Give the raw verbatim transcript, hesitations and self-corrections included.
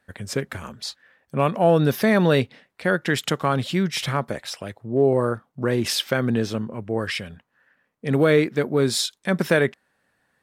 American sitcoms. And on All in the Family, characters took on huge topics like war, race, feminism, abortion, in a way that was empathetic.